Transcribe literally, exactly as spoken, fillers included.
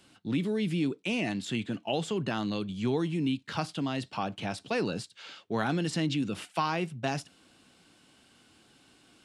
Leave a review, and so you can also download your unique customized podcast playlist where I'm going to send you the five best